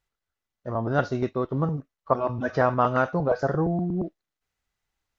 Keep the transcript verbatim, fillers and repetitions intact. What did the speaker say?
Emang benar sih gitu. Cuman kalau baca manga tuh nggak seru.